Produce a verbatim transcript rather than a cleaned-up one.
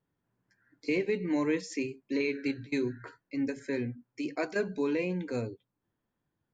David Morrissey played the Duke in the film "The Other Boleyn Girl".